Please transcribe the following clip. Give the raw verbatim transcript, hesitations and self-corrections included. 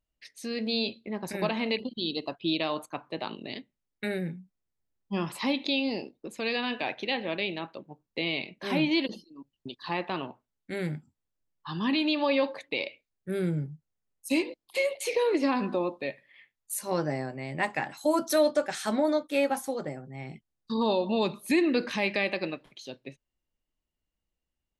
普通になんかそこらうん。辺で手に入れたピーラーを使ってたのね。うん。でも最近、それがなんか切れ味悪いなと思って、貝うん。印のに変えたの。うん。あまりにも良くて、うん。全然違うじゃんと思って。そうだよね。なんか、包丁とか刃物系はそうだよね。そう、もう全部買い替えたくなってきちゃって。